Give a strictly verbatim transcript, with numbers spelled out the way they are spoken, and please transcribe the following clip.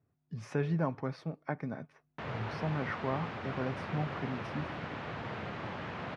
Il s'agit d'un poisson agnate, donc sans mâchoire et relativement primitif.